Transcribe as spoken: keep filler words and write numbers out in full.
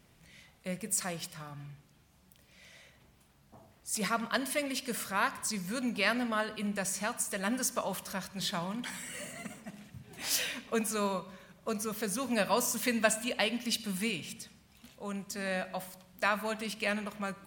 äh, gezeigt haben. Sie haben anfänglich gefragt, Sie würden gerne mal in das Herz der Landesbeauftragten schauen und, so, und so versuchen herauszufinden, was die eigentlich bewegt. Und äh, auf, da wollte ich gerne noch mal